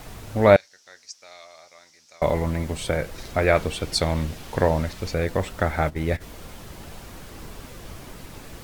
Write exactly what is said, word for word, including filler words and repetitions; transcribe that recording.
Mulla ei ehkä kaikista rankinta on ollut niinku se ajatus, että se on kroonista, se ei koskaan häviä.